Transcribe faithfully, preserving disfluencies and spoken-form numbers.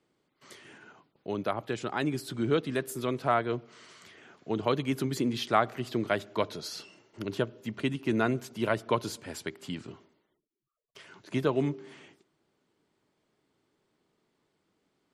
Und da habt ihr schon einiges zu gehört die letzten Sonntage. Und heute geht es so ein bisschen in die Schlagrichtung Reich Gottes. Und ich habe die Predigt genannt, die Reich Gottes Perspektive. Es geht darum,